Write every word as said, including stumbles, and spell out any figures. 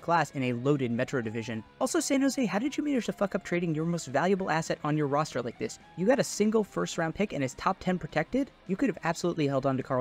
class in a loaded Metro division. Also, San Jose, how did you manage to fuck up trading your most valuable asset on your roster like this? You got a single first round pick and his top ten protected? You could have absolutely held on to Carl